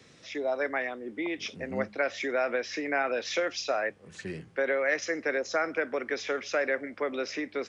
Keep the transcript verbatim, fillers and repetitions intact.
ciudad de Miami Beach, uh-huh. en nuestra ciudad vecina de Surfside. Sí. Pero es interesante porque Surfside es un pueblecito